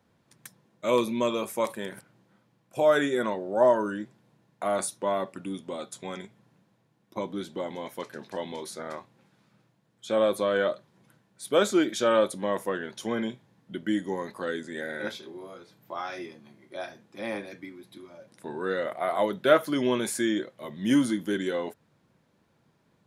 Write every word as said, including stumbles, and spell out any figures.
I was motherfucking Party in a Rari, I Spy, produced by twenty, published by motherfucking Promo Sound. Shout out to all y'all, especially shout out to motherfucking twenty. The beat going crazy, and that shit was fire, nigga. God damn, that beat was too hot. For real, I, I would definitely want to see a music video.